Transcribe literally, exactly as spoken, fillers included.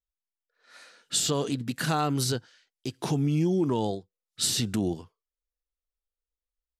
So it becomes a communal Siddur.